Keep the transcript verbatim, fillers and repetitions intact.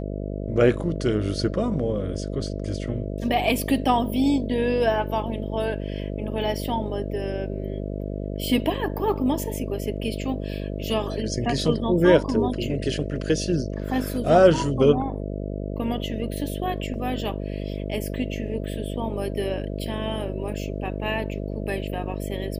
Bah écoute, euh, je sais pas moi, c'est quoi cette question? Bah, est-ce que t'as envie de avoir une, re- une relation en mode... euh, je sais pas, quoi, comment ça, c'est quoi cette question? Genre, C'est une face question aux trop enfants, ouverte, comment pose-moi une tu... question plus précise. Face aux Ah, enfants, je... bah, comment... comment tu veux que ce soit, tu vois? Genre, est-ce que tu veux que ce soit en mode, euh, tiens, euh, moi je suis papa, du coup, bah, je vais avoir ces